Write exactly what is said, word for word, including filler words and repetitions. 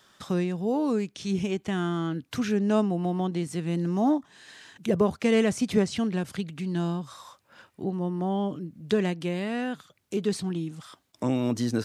Notre héros, qui est un tout jeune homme au moment des événements. D'abord, quelle est la situation de l'Afrique du Nord au moment de la guerre et de son livre ? En dix-neuf